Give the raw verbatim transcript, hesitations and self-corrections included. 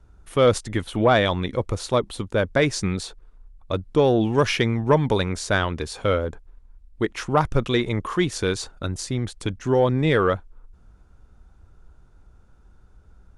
First gives way on the upper slopes of their basins, a dull rushing rumbling sound is heard, which rapidly increases and seems to draw nearer.